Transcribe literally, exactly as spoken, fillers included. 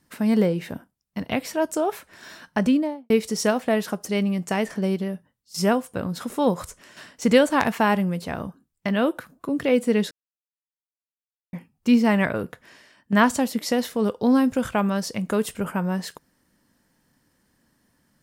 van je leven. En extra tof, Adine heeft de zelfleiderschaptraining een tijd geleden zelf bij ons gevolgd. Ze deelt haar ervaring met jou. En ook concrete resultaten. Die zijn er ook. Naast haar succesvolle online programma's en coachprogramma's